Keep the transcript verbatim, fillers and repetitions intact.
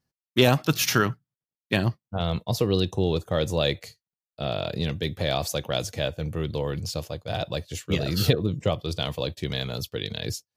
Yeah, that's true. Yeah. Um, also really cool with cards like, uh, you know, big payoffs like Razaketh and Broodlord and stuff like that. Like just really yes. be able to drop those down for like two mana is pretty nice.